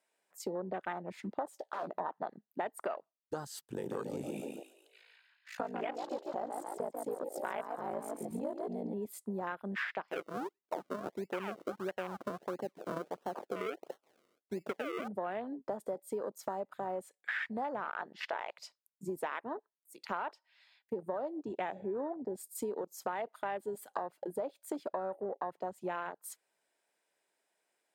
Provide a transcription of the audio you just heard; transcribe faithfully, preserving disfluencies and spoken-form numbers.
der Rheinischen Post einordnen. Let's go! Das Plädoyer. Schon jetzt steht fest, der C O zwei Preis wird in den nächsten Jahren steigen. Dafür hat die Bundesregierung konkrete Pläne festgelegt. Die Grünen wollen, dass der C O zwei Preis schneller ansteigt. Sie sagen, Zitat, wir wollen die Erhöhung des C O zwei Preises auf sechzig Euro auf das Jahr